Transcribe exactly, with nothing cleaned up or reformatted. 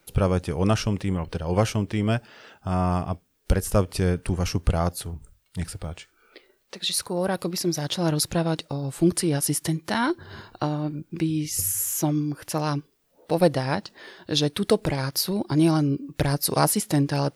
Správajte o našom týme, teda o vašom týme a, a predstavte tú vašu prácu. Nech sa páči. Takže skôr, ako by som začala rozprávať o funkcii asistenta, by som chcela povedať, že túto prácu, a nie len prácu asistenta, ale